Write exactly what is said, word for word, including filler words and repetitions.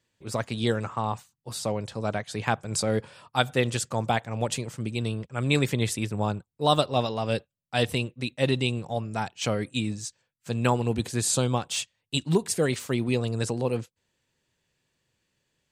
it was like a year and a half or so until that actually happened. So I've then just gone back and I'm watching it from the beginning, and I'm nearly finished season one. Love it, love it, love it. I think the editing on that show is phenomenal because there's so much, it looks very freewheeling and there's a lot of